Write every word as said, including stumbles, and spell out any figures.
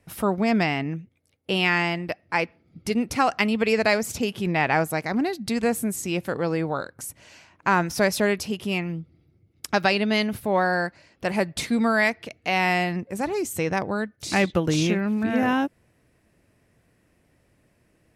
for women. And I didn't tell anybody that I was taking it. I was like, I'm going to do this and see if it really works. Um, so I started taking a vitamin for that had turmeric and is that how you say that word? I believe. Turmeric. Yeah.